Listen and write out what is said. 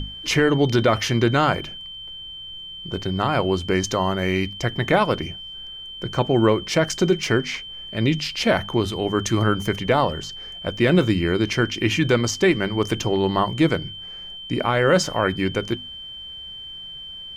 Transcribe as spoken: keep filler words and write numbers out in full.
charitable deduction denied. The denial was based on a technicality. The couple wrote checks to the church, and each check was over two hundred fifty dollars. At the end of the year, the church issued them a statement with the total amount given. The I R S argued that the